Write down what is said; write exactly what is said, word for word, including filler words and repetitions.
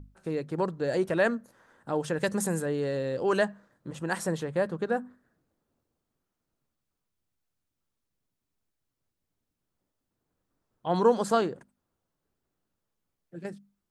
كي- كيبورد اي كلام، او شركات مثلا زي اولى، مش من احسن الشركات وكده. عمرهم قصير.